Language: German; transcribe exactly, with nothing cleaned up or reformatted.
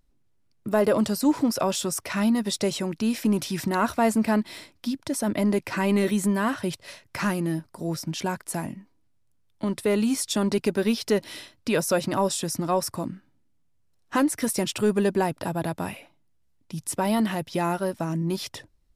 Weil der Untersuchungsausschuss keine Bestechung definitiv nachweisen kann, gibt es am Ende keine Riesennachricht, keine großen Schlagzeilen. Und wer liest schon dicke Berichte, die aus solchen Ausschüssen rauskommen? Hans-Christian Ströbele bleibt aber dabei. Die zweieinhalb Jahre waren nicht